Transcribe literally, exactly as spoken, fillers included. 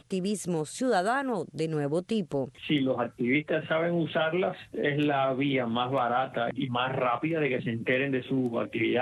activismo ciudadano de nuevo tipo. Si los activistas saben usarlas, es la vía más barata y más rápida de que se enteren de su actividad.